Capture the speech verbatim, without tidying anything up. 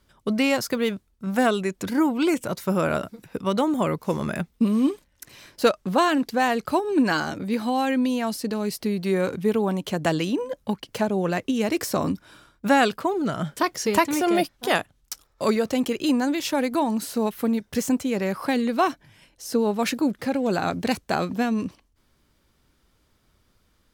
Och det ska bli väldigt roligt att få höra vad de har att komma med. Mm. Så varmt välkomna! Vi har med oss idag i studio Veronica Dahlin och Carola Eriksson. Välkomna! Tack så Tack så mycket! Och jag tänker innan vi kör igång så får ni presentera er själva. Så varsågod Carola, berätta, vem...